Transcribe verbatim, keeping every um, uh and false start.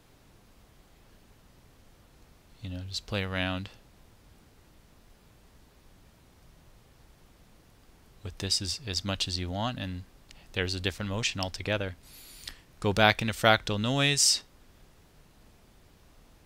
You know, just play around with this as, as much as you want, and there's a different motion altogether. Go back into fractal noise.